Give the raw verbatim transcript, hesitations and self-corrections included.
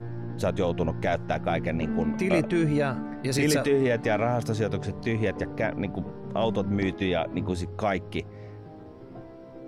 sä oot joutunut käyttää kaiken niin kuin, tili tyhjä ja tili sä... tyhjät ja rahastosijoitukset tyhjät ja kä, niin kuin autot myyty ja niin kuin kaikki.